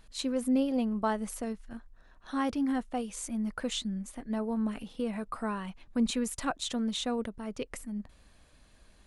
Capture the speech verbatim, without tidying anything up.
She was kneeling by the sofa, hiding her face in the cushions that no one might hear her cry when she was touched on the shoulder by Dixon.